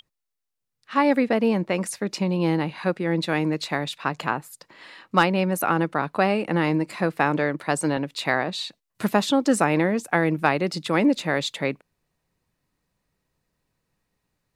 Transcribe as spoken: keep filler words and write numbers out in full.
Hi, everybody, and thanks for tuning in. I hope you're enjoying the Cherish podcast. My name is Anna Brockway, and I am the co-founder and president of Cherish. Professional designers are invited to join the Cherish trade